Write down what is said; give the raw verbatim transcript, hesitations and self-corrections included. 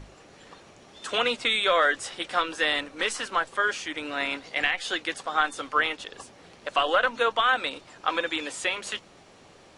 twenty-two yards, he comes in, misses my first shooting lane, and actually gets behind some branches. If I let him go by me, I'm going to be in the same situation